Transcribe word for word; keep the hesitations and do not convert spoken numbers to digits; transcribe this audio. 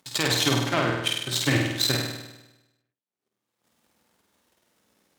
to test your courage, the stranger said.